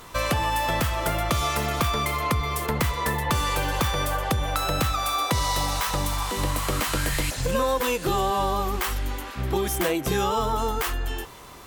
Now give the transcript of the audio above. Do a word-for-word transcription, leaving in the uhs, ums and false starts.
Новый год пусть найдет